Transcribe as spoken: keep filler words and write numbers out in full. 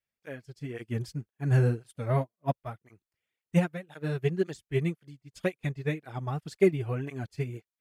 altså til Erik Jensen, han havde større opbakning. Det her valg har været ventet med spænding, fordi de tre kandidater har meget forskellige holdninger til